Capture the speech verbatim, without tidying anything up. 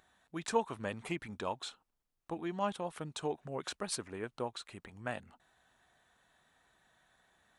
We talk of men keeping dogs, but we might often talk more expressively of dogs keeping men.